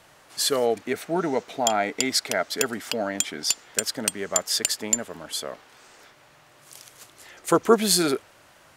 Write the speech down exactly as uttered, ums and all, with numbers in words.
So if we're to apply ace caps every four inches, that's going to be about sixteen of them or so. For purposes